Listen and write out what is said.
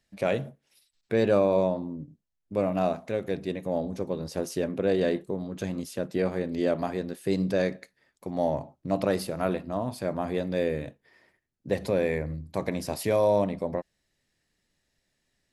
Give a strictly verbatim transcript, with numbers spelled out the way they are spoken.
que hay. Pero mm, bueno, nada, creo que tiene como mucho potencial siempre y hay como muchas iniciativas hoy en día, más bien de fintech, como no tradicionales, ¿no? O sea, más bien de, de esto de mm, tokenización y comprar